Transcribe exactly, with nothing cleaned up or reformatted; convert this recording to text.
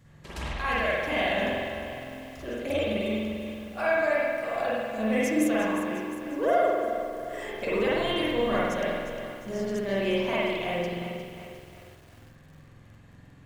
I don't care. Just hate me. Oh my god. That makes me so happy. Woo! Okay, we're definitely do four episodes. This is just going to be a heavy editing.